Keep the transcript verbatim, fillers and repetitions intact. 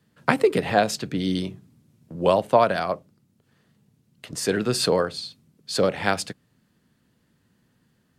I think it has to be well thought out. Consider the source. So it has to